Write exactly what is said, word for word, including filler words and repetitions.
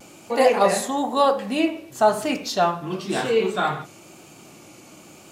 al sugo di salsiccia. Lucia, sì. Scusa.